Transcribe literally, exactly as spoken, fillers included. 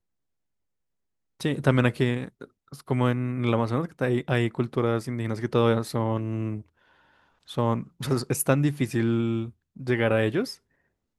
Sí, también aquí, es como en el Amazonas, que hay, hay culturas indígenas que todavía son, son, o sea, es es tan difícil llegar a ellos